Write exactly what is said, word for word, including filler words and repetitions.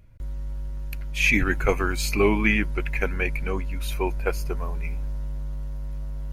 She recovers slowly but can make no useful testimony.